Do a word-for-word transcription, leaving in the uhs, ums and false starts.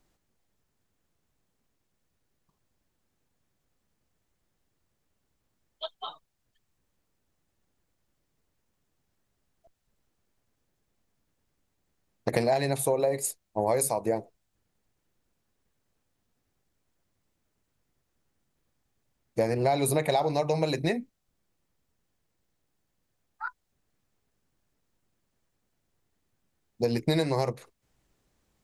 لكن الاهلي نفسه هو اللي هيكسب، هو هيصعد يعني. يعني الاهلي والزمالك هيلعبوا النهارده هما الاثنين. ده الاثنين النهارده.